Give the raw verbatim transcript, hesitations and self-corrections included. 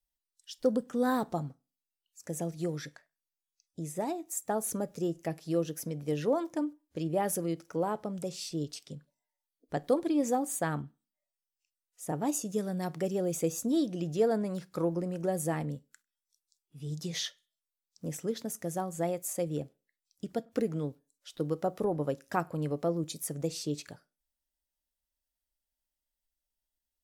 «Чтобы к лапам», — сказал ежик. И заяц стал смотреть, как ежик с медвежонком привязывают к лапам дощечки. Потом привязал сам. Сова сидела на обгорелой сосне и глядела на них круглыми глазами. «Видишь?» — неслышно сказал заяц сове и подпрыгнул, чтобы попробовать, как у него получится в дощечках.